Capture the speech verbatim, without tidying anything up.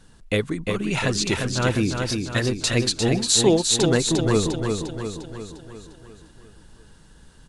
Everybody, Everybody has different has ideas, ideas, and it takes all sorts to make a world.